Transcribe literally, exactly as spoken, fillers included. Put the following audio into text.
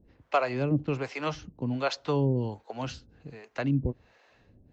para ayudar a nuestros vecinos con un gasto como es eh, tan importante